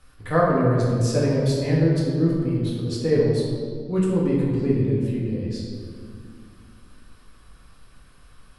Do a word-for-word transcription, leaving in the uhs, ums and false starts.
The carpenter has been setting up standards and roof beams for the stables, which will be completed in a few days.